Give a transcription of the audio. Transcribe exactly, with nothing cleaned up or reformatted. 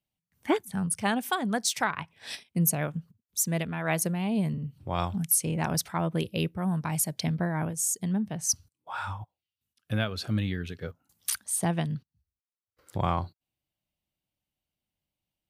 that sounds kind of fun. Let's try. And so submitted my resume, and wow, let's see, that was probably April. And by September, I was in Memphis. Wow. And that was how many years ago? Seven. Wow.